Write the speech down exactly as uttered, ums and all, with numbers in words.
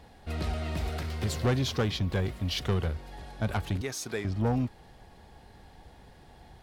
It's registration day in Škoda, and after yesterday's long